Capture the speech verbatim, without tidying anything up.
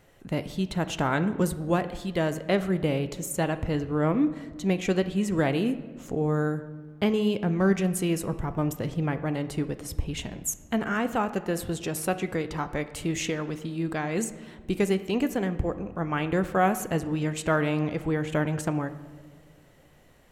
that he touched on was what he does every day to set up his room to make sure that he's ready for any emergencies or problems that he might run into with his patients. And I thought that this was just such a great topic to share with you guys, because I think it's an important reminder for us as we are starting, if we are starting somewhere